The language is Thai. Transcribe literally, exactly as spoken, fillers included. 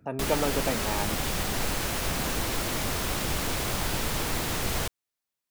ฉันกำลังจะแต่งงาน